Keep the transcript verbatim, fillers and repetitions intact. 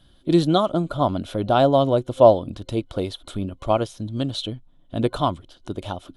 It is not uncommon for a dialogue like the following to take place between a Protestant minister and a convert to the Catholic